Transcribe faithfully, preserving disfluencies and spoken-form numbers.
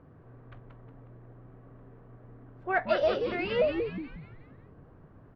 Four eight eight three.